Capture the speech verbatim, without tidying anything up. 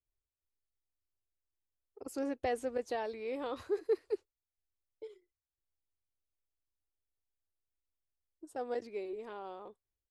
उसमें से पैसे बचा लिए, हाँ। समझ गई, हाँ।